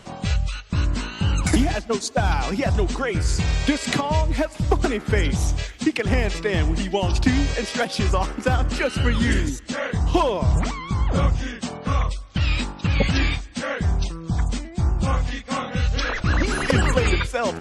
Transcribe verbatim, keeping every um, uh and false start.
He has no style, he has no grace. This Kong has a funny face. He can handstand when he wants to and stretch his arms out just for you. Huh. He played himself